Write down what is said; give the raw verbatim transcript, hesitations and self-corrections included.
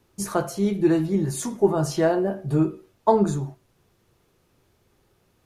administrative de la ville sous-provinciale de Hangzhou.